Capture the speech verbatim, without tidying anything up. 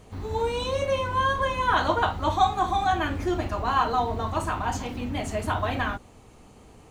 อุ้ยดีมากเลยอ่ะแล้วแบบเราห้องเราห้องอันนั้นคือเหมือนกับว่าเราเราก็สามารถใช้ฟิตเนสใช้สระว่ายน้ำ